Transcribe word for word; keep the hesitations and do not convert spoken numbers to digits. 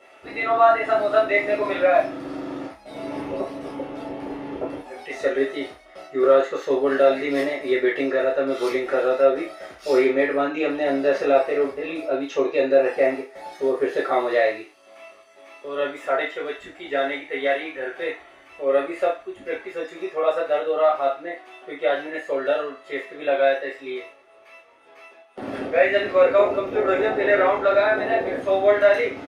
दिनों बाद ऐसा मौसम देखने को मिल रहा है। प्रैक्टिस चल रही थी, युवराज को सौ बॉल डाल दी मैंने, ये बैटिंग कर रहा था, मैं बॉलिंग कर रहा था अभी, और ये मेट बांधी हमने, अंदर से लाते रोक डाली, अभी छोड़ के अंदर रखे आएंगे तो वो फिर से काम हो जाएगी। और अभी साढ़े छः बज चुकी, जाने की तैयारी घर पे, और अभी सब कुछ प्रैक्टिस हो चुकी। थोड़ा सा दर्द हो रहा हाथ में क्योंकि आज मैंने शोल्डर और चेस्ट भी लगाया था इसलिए। गाइस अभी वर्कआउट कंप्लीट हो गया, पहले राउंड लगाया मैंने, फिर सौ बॉल डाली।